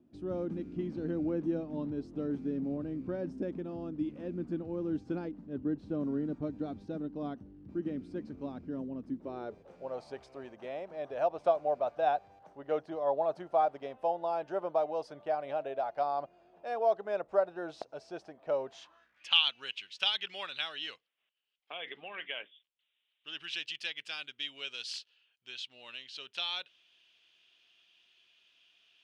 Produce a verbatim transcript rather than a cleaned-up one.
Road, Nick Keyser here with you on this Thursday morning. Preds taking on the Edmonton Oilers tonight at Bridgestone Arena. Puck drops seven o'clock, pregame six o'clock here on one oh two point five, one oh six point three The Game. And to help us talk more about that, we go to our one oh two point five The Game phone line, driven by Wilson County Hyundai dot com. And welcome in a Predators assistant coach, Todd Richards. Todd, good morning. How are you? Hi, good morning, guys. Really appreciate you taking time to be with us this morning. So, Todd,